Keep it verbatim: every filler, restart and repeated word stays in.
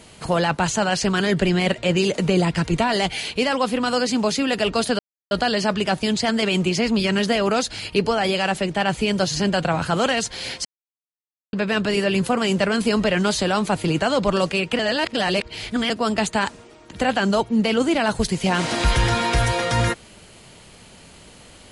La pasada semana el primer edil de la capital. Hidalgo ha afirmado que es imposible que el coste total de esa aplicación sean de veintiséis millones de euros y pueda llegar a afectar a ciento sesenta trabajadores. El P P han pedido el informe de intervención, pero no se lo han facilitado, por lo que cree la CLALEC que Cuenca está tratando de eludir a la justicia.